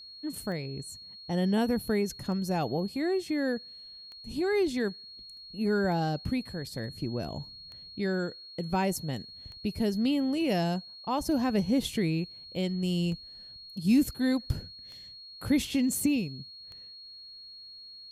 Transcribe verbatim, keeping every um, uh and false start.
phrase and another phrase comes out. Well, here's your, here is your, your uh, precursor, if you will, your advisement, because me and Leah also have a history in the youth group Christian scene.